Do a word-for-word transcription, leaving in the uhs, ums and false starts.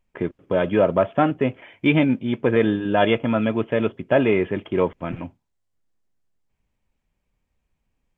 que puede ayudar bastante. Y, gen- y pues el área que más me gusta del hospital es el quirófano.